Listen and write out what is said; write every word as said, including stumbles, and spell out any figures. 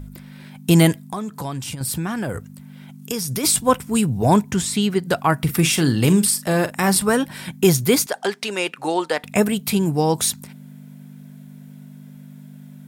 in an unconscious manner. Is this what we want to see with the artificial limbs uh, as well? Is this the ultimate goal, that everything works